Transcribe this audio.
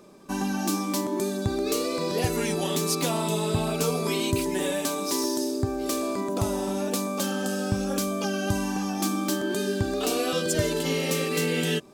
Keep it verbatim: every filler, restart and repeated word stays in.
Everyone's got a weakness, but I'll take it in.